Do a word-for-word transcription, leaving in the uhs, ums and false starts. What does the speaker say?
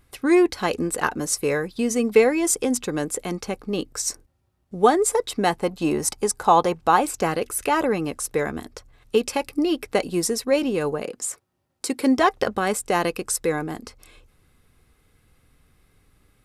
through Titan's atmosphere using various instruments and techniques. One such method used is called a bistatic scattering experiment, a technique that uses radio waves. To conduct a bistatic experiment,